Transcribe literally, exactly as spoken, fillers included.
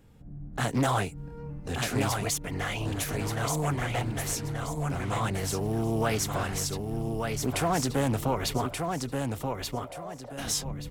At night, the At trees night, whisper names, the trees no one remembers. No one the miners always find us. Always we tried to burn the forest once. We tried to burn the forest once.